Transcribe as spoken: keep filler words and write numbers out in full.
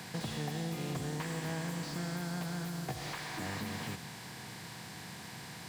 주님을 항상 나를